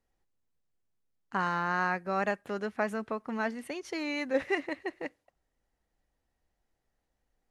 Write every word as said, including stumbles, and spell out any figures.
Ah, agora tudo faz um pouco mais de sentido.